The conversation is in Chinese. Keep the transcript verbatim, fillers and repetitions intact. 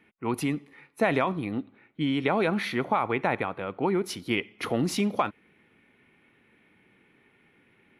如今，在辽宁，以辽阳石化为代表的国有企业重新焕。